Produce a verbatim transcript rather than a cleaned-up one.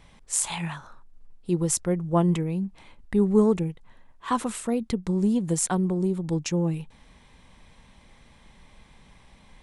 "Cyril," he whispered, wondering, bewildered, half afraid to believe this unbelievable joy.